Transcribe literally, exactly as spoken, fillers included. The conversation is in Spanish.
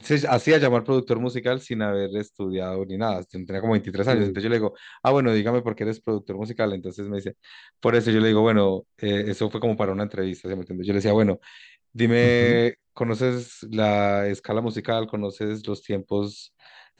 se hacía llamar productor musical sin haber estudiado ni nada, tenía como veintitrés años, Sí. entonces yo le digo, ah, bueno, dígame por qué eres productor musical, entonces me dice, por eso yo le digo, bueno, eh, eso fue como para una entrevista, ¿sí me entiendes? Yo le decía, bueno, Ujú. dime, ¿conoces la escala musical? ¿Conoces los tiempos?